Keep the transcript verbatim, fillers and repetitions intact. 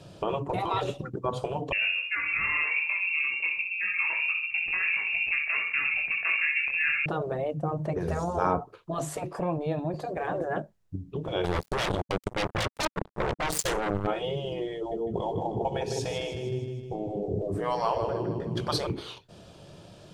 Só não pode falar de coordenação motora. Também, então tem que ter uma, Exato. uma sincronia muito grande, né? Muito grande. Aí eu, eu- eu comecei o, o violão, né? Tipo assim,